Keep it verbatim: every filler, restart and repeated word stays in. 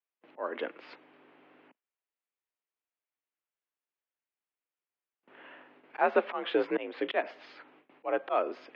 origins. As the function's name suggests, what it does